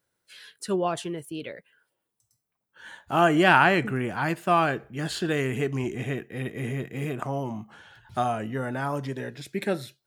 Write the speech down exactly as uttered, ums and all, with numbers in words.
to watch in a theater. Uh, yeah, I agree. I thought yesterday it hit me, it hit, it, it hit, it hit home. Uh, your analogy there, just because